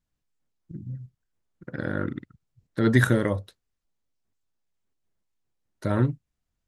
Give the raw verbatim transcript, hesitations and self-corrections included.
آم، طب دي خيارات. تمام.